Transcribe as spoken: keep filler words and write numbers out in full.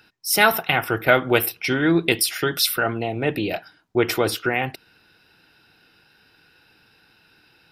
South Africa withdrew its troops from Namibia, which was granted